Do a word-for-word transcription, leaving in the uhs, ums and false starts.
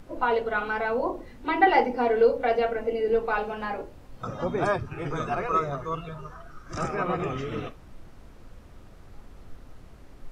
పాలిపు రామారావు, మండల అధికారులు, ప్రజాప్రతినిధులు పాల్గొన్నారు.